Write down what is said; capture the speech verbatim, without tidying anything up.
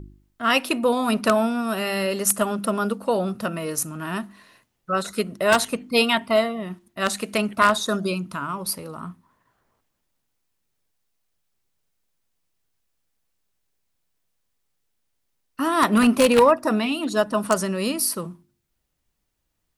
Ai, que bom. Então, é, eles estão tomando conta mesmo, né? Eu acho que, eu acho que tem até, eu acho que tem taxa ambiental, sei lá. Ah, no interior também já estão fazendo isso?